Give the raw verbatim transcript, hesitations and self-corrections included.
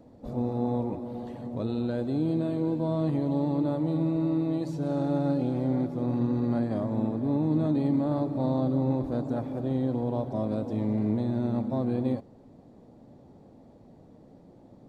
والذين يظاهرون من نسائهم ثم يعودون لما قالوا فتحرير رقبة من قبل